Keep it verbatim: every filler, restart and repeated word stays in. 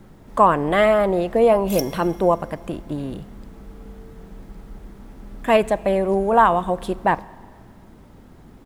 ก่อนหน้านี้ก็ยังเห็นทำตัวปกติดีใครจะไปรู้ล่ะว่าเขาคิดแบบ